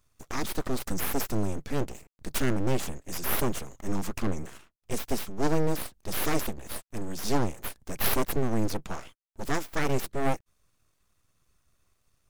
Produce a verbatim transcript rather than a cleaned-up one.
The obstacles consistently impending, determination is essential in overcoming them. It's this willingness, decisiveness, and resilience that sets Marines apart. Without fighting spirit,